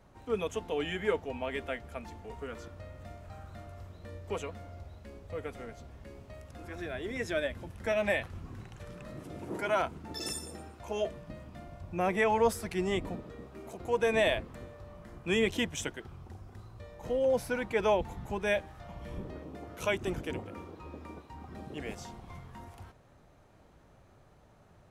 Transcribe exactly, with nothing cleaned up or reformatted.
スプーンのちょっと指をこう曲げた感じ、こうこういう感じ、こうでしょ、こういう感じ、こういう感じ。難しいな。イメージはね、こっからね、こっからこう曲げ下ろすときに こ, ここでね縫い目キープしとく。こうするけどここで回転かけるみたいなイメージ。